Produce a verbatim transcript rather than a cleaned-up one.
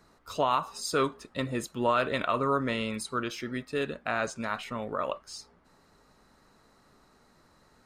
Cloth soaked in his blood and other remains were distributed as national relics.